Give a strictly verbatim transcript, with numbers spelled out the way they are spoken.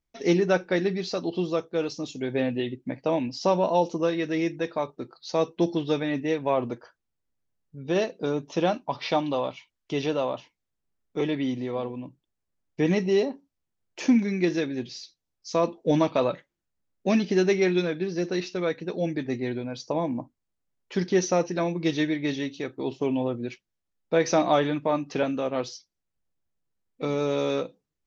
elli dakika ile bir saat otuz dakika arasında sürüyor Venedik'e gitmek, tamam mı? Sabah altıda ya da yedide kalktık. Saat dokuzda Venedik'e vardık. Ve e, tren akşam da var. Gece de var. Öyle bir iyiliği var bunun. Venedik'e tüm gün gezebiliriz. Saat ona kadar. on ikide de geri dönebiliriz ya da işte belki de on birde geri döneriz, tamam mı? Türkiye saatiyle ama bu gece bir gece iki yapıyor. O sorun olabilir. Belki sen aileni falan trende ararsın. Ee,